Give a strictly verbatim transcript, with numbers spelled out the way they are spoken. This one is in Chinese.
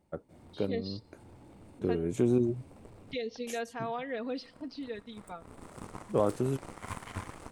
跟对，就是典型的台湾人会想去的地方。对啊，就是